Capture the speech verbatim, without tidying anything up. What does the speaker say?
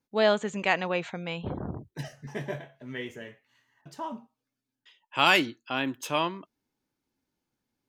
Wales isn't getting away from me. Amazing. Tom. Hi, I'm Tom.